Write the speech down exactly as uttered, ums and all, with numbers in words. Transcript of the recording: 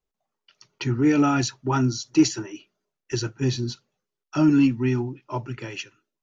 To realize one's destiny is a person's only real obligation.